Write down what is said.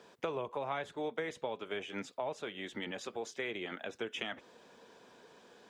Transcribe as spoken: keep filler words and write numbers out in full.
The local high school baseball divisions also use Municipal Stadium as their championship.